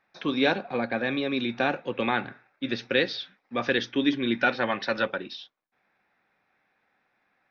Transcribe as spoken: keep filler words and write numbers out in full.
estudiar a l'Acadèmia Militar Otomana i després va fer estudis militars avançats a París.